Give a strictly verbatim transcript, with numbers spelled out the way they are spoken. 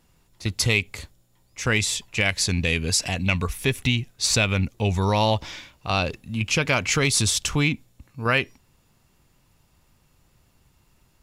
to take Trayce Jackson-Davis at number fifty-seven overall. Uh, you check out Trayce's tweet, right?